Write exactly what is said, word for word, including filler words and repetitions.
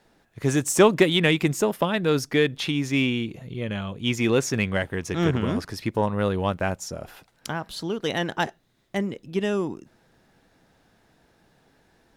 Because it's still good, you know, you can still find those good, cheesy, you know, easy listening records at mm-hmm. Goodwill's because people don't really want that stuff. Absolutely. And, I, and you know,